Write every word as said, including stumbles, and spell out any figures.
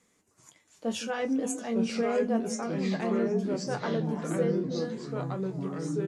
Das Schreiben ist ein Quell der Zwang und eine Tiefe allerdings seltene